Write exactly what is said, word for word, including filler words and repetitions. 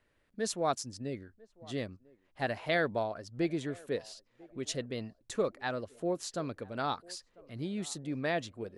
Miss Watson's nigger, Jim, had a hairball as big as your fist, which had been took out of the fourth stomach of an ox, and he used to do magic with it.